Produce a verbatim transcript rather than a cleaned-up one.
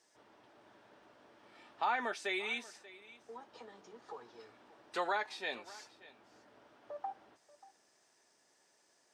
Hi, Mercedes. Hi, Mercedes. What can I do for you? Directions. Directions.